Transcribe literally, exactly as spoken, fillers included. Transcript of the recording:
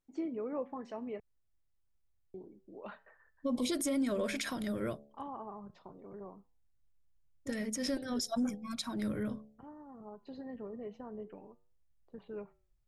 煎牛肉放小米锅。我不是煎牛肉，是炒牛肉。哦哦哦，炒牛肉，那对，就是那种就是小米辣炒牛肉。啊，就是那种有点像那种，就是